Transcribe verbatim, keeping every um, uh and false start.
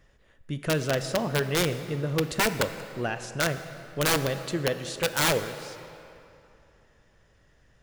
because I saw her name in the hotel book last night when I went to register hours.